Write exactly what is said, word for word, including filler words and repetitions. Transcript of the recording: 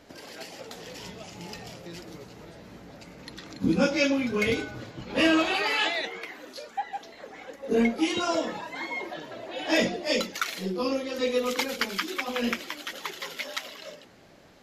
Cuidado que es muy güey. ¡Míralo, míralo! ¡Tranquilo! ¡Ey, ey! El toro ya sé que no tiene tranquilo, hombre.